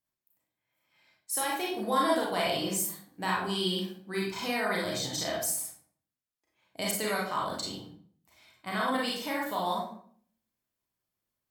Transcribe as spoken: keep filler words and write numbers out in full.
So I think one of the ways that we repair relationships is through apology. And I want to be careful